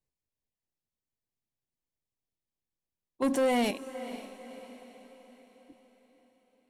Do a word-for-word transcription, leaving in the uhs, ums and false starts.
不对，